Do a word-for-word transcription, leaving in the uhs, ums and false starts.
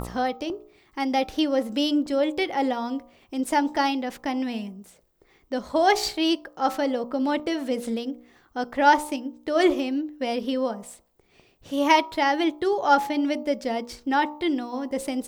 hurting and that he was being jolted along in some kind of conveyance. The hoarse shriek of a locomotive whistling or crossing told him where he was. He had travelled too often with the judge not to know the sense